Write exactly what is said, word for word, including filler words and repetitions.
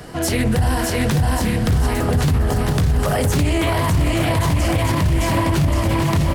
Тебя, тебя, тебя потерять.